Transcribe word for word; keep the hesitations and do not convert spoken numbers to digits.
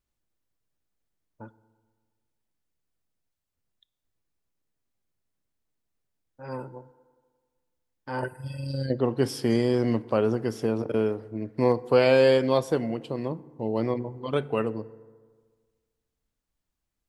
Ah, ah, ah, creo que sí, me parece que sí. Eh, no fue, no hace mucho, ¿no? O bueno, no, no recuerdo.